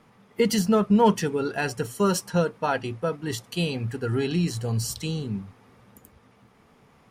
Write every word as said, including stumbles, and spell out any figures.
It is not notable as the first third-party published game to the released on Steam.